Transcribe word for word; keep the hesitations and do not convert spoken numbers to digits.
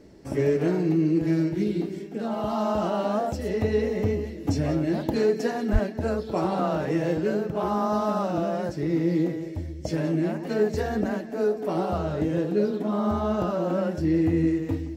रंग विराजे जनक जनक पायल बाजे, जनक जनक पायल बाजे।